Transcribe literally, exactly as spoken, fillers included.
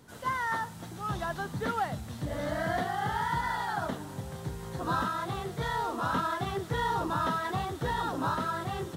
Go! Come on, guys, let's do it! Zoom! Come on and zoom on and zoom on and zoom on and